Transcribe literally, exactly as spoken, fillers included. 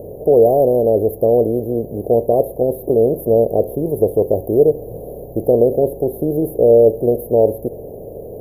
apoiar, né, na gestão ali de, de contatos com os clientes, né, ativos da sua carteira e também com os possíveis é, clientes novos que